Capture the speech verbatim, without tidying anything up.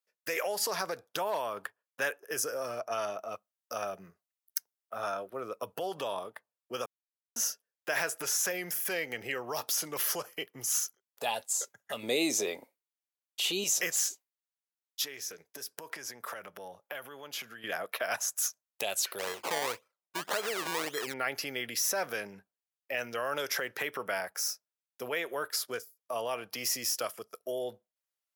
They also have a dog that is a, a, a um uh what are the, a bulldog with a that has the same thing, and he erupts into flames. That's amazing. Jesus. It's Jason. This book is incredible. Everyone should read Outcasts. That's great. So, because it was made in nineteen eighty-seven, and there are no trade paperbacks, the way it works with a lot of D C stuff with the old